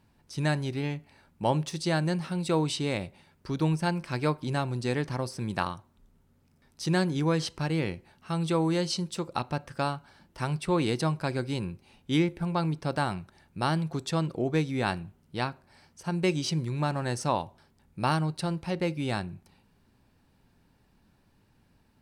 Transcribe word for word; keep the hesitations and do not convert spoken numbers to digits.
지난 일 일 멈추지 않는 항저우시의 부동산 가격 인하 문제를 다뤘습니다. 지난 이월 십팔일 항저우의 신축 아파트가 당초 예정 가격인 일 평방미터당 만 구천오백 위안, 약 삼백이십육만 원에서 만 오천팔백 위안,